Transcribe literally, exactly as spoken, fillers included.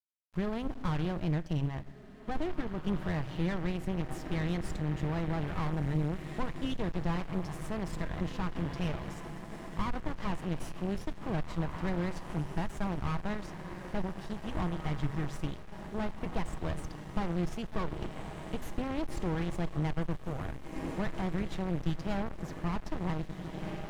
Thrilling audio entertainment. Whether you're looking for a hair-raising experience to enjoy while you're on the move, or eager to dive into sinister and shocking tales, Audible has an exclusive collection of thrillers from best-selling authors that will keep you on the edge of your seat, like The Guest List by Lucy Foley. Experience stories like never before, where every chilling detail is brought to life